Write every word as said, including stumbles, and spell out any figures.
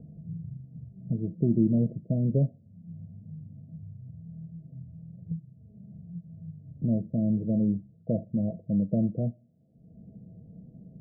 There's a C D motor changer. No signs of any scuff marks on the bumper.